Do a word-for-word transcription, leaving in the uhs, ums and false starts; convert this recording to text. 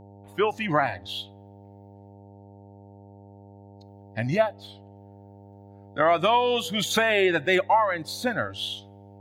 filthy rags. And yet, there are those who say that they aren't sinners,